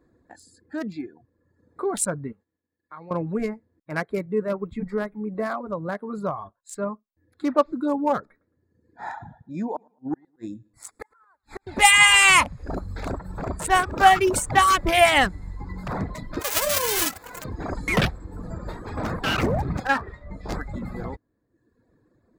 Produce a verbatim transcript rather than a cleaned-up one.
Yes. Could you? Of course I do. I want to win, and I can't do that with you dragging me down with a lack of resolve. So, keep up the good work. You are really... Stop! Back! Somebody stop him! Ah, freaking goat.